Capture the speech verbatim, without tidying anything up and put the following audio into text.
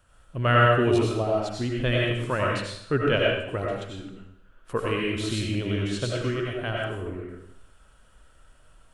America was at last repaying to France her debt of gratitude for aid received nearly a century and a half earlier.